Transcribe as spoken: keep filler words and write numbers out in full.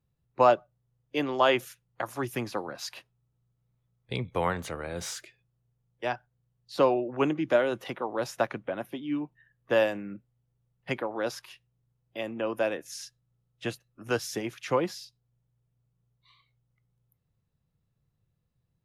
but in life, everything's a risk. Being born is a risk. Yeah. So wouldn't it be better to take a risk that could benefit you than take a risk and know that it's just the safe choice?